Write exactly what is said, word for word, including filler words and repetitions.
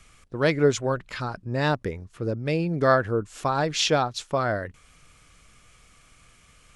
The regulars weren't caught napping, for the main guard heard five shots fired.